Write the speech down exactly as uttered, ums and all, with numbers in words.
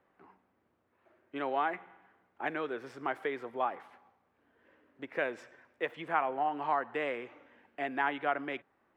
You know why? I know this. This is my phase of life. Because if you've had a long, hard day, and now you got to make